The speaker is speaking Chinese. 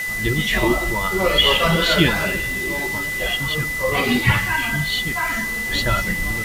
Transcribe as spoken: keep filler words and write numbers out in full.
琉球管区线的管区线管区线下的一个